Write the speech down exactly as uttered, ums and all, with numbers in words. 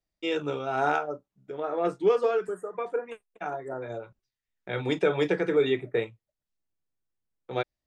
Ah, uma- umas duas horas depois só pra premiar, galera. É muita, muita categoria que tem.